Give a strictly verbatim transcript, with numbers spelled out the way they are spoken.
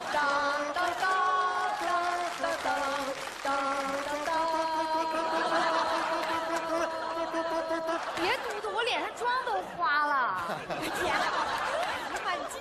别嘟嘟，我脸上妆都花了。天哪！